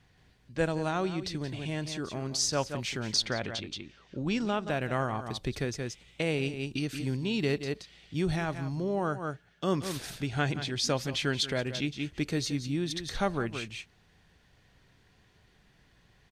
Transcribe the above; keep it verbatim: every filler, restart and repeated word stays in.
that allow you to enhance your own self-insurance strategy. We love that at our office because, A, if you need it, you have more oomph behind your self-insurance strategy because you've used coverage